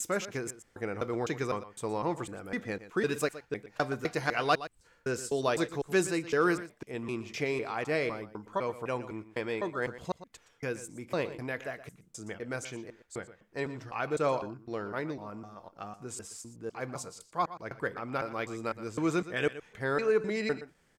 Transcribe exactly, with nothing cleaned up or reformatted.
especially because I've been working because I'm so long home for that pre it's like, like I like to have I like this whole like physical physics there is in mean change I day my pro for don't make program because we can connect that it messaging and I was so learn on uh this this I must problem like great I'm not like this is not this was an and apparently a meeting